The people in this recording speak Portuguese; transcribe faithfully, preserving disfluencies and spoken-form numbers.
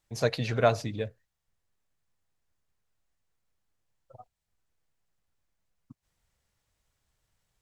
Isso aqui de Brasília.